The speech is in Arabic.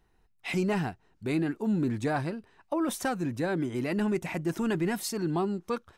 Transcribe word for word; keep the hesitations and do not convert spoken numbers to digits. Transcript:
حينها بين الأم الجاهل أو الأستاذ الجامعي، لأنهم يتحدثون بنفس المنطق